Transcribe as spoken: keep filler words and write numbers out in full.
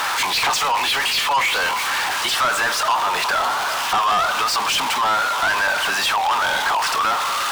Ich kann es mir auch nicht wirklich vorstellen. Ich war selbst auch noch nicht da. Aber du hast doch bestimmt schon mal eine Versicherung online gekauft, oder?